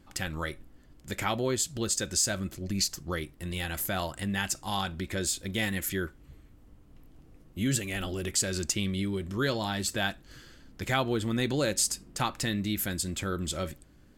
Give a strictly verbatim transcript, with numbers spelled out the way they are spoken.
ten rate. The Cowboys blitzed at the seventh least rate in the N F L, and that's odd because, again, if you're using analytics as a team, you would realize that the Cowboys, when they blitzed, top ten defense in terms of